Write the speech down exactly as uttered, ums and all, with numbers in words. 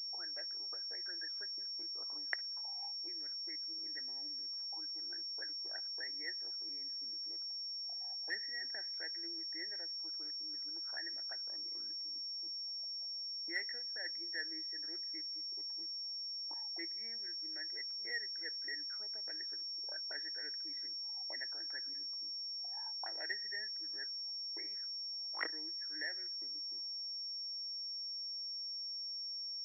conduct oversight on the shocking state of risk in Ward thirteen in the Mahome Metropolitan Municipality after years of A N C neglect. Residents are struggling with dangerous potholes in Medimofane, Makatsane and Medimofane Street. Vehicles are being damaged and road safety is at risk. The D A will demand a clear repair plan, proper budget allocation and accountability. Our residents deserve safe roads, reliable services.